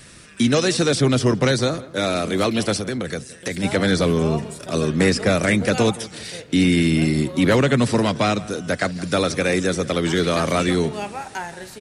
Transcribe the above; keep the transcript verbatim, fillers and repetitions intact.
I no deixa de ser una sorpresa eh, arribar al mes de setembre, que tècnicament és el, el mes que arrenca tot, i, i veure que no forma part de cap de les graelles de televisió i de la ràdio